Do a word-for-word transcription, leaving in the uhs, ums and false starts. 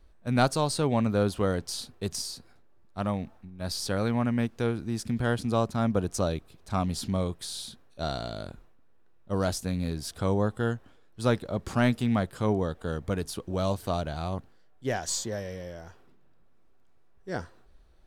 And that's also one of those where it's it's I don't necessarily want to make those these comparisons all the time, but it's like Tommy Smokes uh, arresting his coworker. There's like a pranking my coworker, but it's well thought out. Yes. Yeah. Yeah. Yeah. Yeah. Yeah.